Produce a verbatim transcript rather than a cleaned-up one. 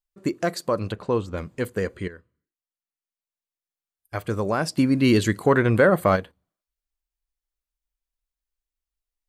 Click the X button to close them if they appear. After the last D V D is recorded and verified,